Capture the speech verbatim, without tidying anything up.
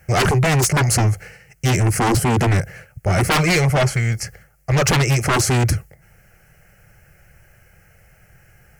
Like, I can be in the slumps of eating fast food, innit? But if I'm eating fast food, I'm not trying to eat fast food